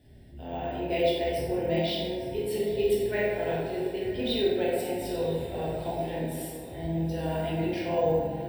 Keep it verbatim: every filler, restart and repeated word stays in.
uh, engagement automations. It's a, it's a great product. It, it gives you a great sense of uh, confidence and, uh, and control